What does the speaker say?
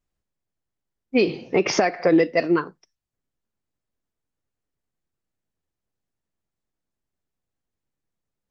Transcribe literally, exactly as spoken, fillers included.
Sí, exacto, el Eternauta.